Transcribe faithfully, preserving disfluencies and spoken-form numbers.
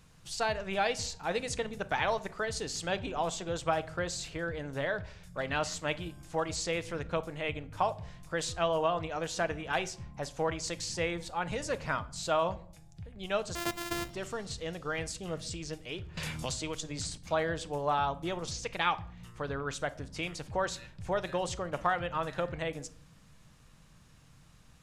side of the ice, I think it's going to be the battle of the Chris's. Smeggy also goes by Chris here and there. Right now, Smeggy, forty saves for the Copenhagen Cult. Chris L O L on the other side of the ice has forty-six saves on his account. So, you know, it's a difference in the grand scheme of Season eight. We'll see which of these players will uh, be able to stick it out for their respective teams. Of course, for the goal-scoring department on the Copenhagen's